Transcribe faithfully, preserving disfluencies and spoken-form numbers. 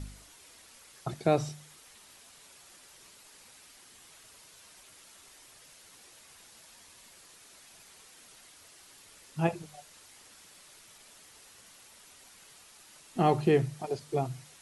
Ach krass. Hi. Ah, okay, alles klar.